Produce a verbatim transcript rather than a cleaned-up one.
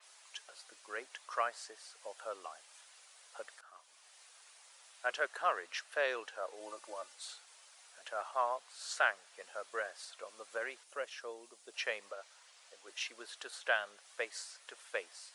as the great crisis of her life had come. And her courage failed her all at once, and her heart sank in her breast on the very threshold of the chamber in which she was to stand face to face